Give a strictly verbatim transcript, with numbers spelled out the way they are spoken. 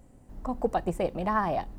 ก็กูปฏิเสธไม่ได้อะ